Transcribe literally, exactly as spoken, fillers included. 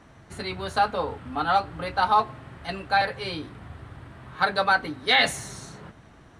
seribu satu. Menolak berita hoax N K R I harga mati. Yes.